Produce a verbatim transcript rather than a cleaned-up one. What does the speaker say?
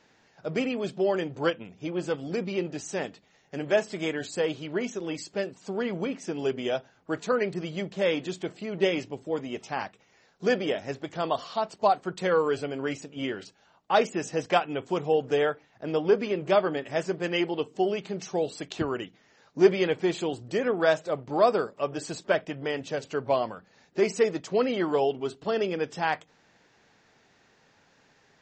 Abidi was born in Britain. He was of Libyan descent, and investigators say he recently spent three weeks in Libya, returning to the U K just a few days before the attack. Libya has become a hotspot for terrorism in recent years. ISIS has gotten a foothold there, and the Libyan government hasn't been able to fully control security. Libyan officials did arrest a brother of the suspected Manchester bomber. They say the twenty-year-old was planning an attack